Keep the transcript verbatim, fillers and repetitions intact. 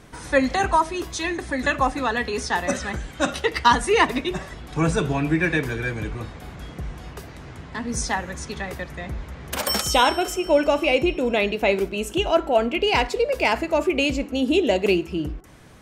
Filter coffee, chilled filter coffee वाला test आ रहा है इसमें। खांसी आ गई। थोड़ा सा बॉर्नवीटा टाइप लग रहा है मेरे को। अभी स्टारबक्स की ट्राई करते हैं। स्टारबक्स की कोल्ड कॉफी आई थी टू नाइन्टी फाइव रुपीज़ की और क्वांटिटी एक्चुअली में कैफे कॉफी डे जितनी ही लग रही थी।